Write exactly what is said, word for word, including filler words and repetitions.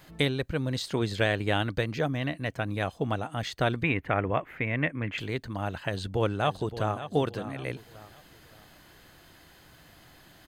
Il-Prim Ministru Iżraeljan Benjamin Netanyahu ma laqax talbiet għal waqfien mill-ġlied mal-Hezbollah u ta' ordni lil